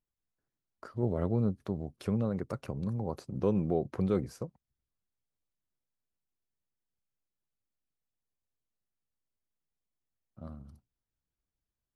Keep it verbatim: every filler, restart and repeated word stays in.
그거 말고는 또 뭐 기억나는 게 딱히 없는 것 같은데. 넌 뭐 본 적 있어? 아,